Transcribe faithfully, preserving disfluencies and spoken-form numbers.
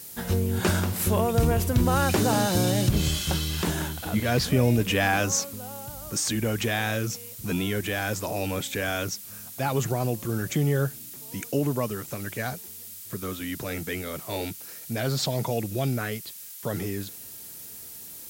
For the rest of my life. You guys feeling the jazz? The pseudo jazz? The neo jazz? The almost jazz? That was Ronald Bruner Junior, the older brother of Thundercat, for those of you playing bingo at home. And that is a song called One Night from his